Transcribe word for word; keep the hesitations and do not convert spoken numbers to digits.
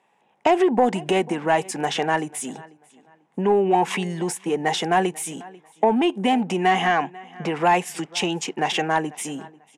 Everybody get the right to nationality. No one fit lose their nationality or make them deny am the right to change nationality.